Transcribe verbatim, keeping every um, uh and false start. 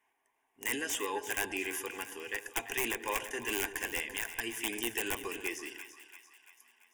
Nella sua opera di riformatore aprì le porte dell'Accademia ai figli della borghesia.